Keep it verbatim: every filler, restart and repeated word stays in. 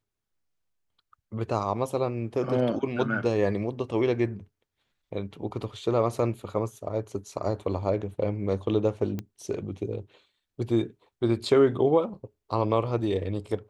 بتاع مثلا تقدر اه تقول تمام. مدة، يعني مدة طويلة جدا. يعني انت ممكن تخش لها مثلا في خمس ساعات ست ساعات ولا حاجة، فاهم؟ كل ده في ال... بت... بت... بتتشوي جوه على نار هادية يعني.